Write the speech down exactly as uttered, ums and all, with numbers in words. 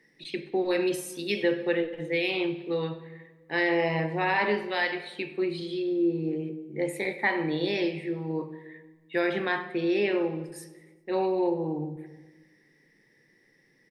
tipo Emicida, por exemplo, é, vários, vários tipos de, de sertanejo, Jorge Mateus. Eu